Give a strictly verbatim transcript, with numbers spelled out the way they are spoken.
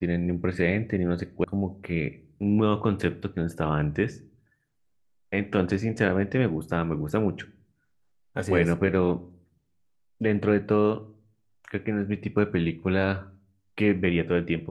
tienen ni un precedente, ni una secuela, como que un nuevo concepto que no estaba antes. Entonces, sinceramente, me gusta, me gusta mucho. Así es. Bueno, pero dentro de todo, creo que no es mi tipo de película que vería todo el tiempo.